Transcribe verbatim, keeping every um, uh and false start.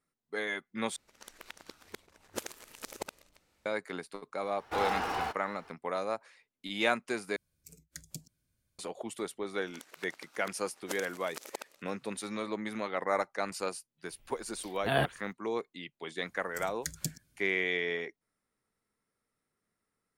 Eh, no sé de que les tocaba obviamente temprano en la temporada y antes de o justo después del, de que Kansas tuviera el bye, ¿no? Entonces no es lo mismo agarrar a Kansas después de su bye, ah. por ejemplo, y pues ya encarrerado, que